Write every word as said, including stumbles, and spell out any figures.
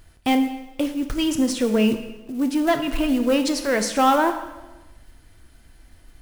And if you please, Mister Waite, would you let me pay you wages for Estralla?